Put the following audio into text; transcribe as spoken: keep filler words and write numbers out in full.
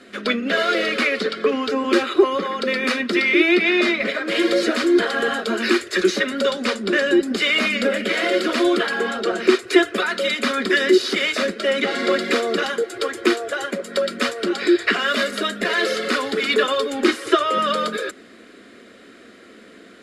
왜 너에게 자꾸 돌아오는지 미쳤나봐 자존심도 없는지 너에게 돌아와 쳇바퀴 돌듯이 절대 안 볼 거다 하면서 다시 또 이러고